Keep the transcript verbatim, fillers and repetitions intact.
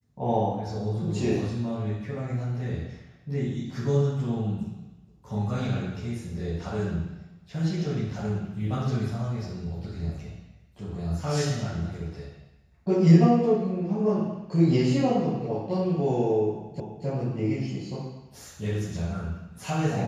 어 어느 정도 그치. 거짓말이 필요하긴 한데 근데 이 그거는 좀 건강에 관련 케이스인데 다른 현실적인 다른 일반적인 상황에서는 어떻게 생각해? 좀 그냥 사회생활이나 이럴 때. 그 일반적인 한번 그 예시를 한번 어떤 거 한번 얘기해 줄 수 있어? 예를 들자면 사회생활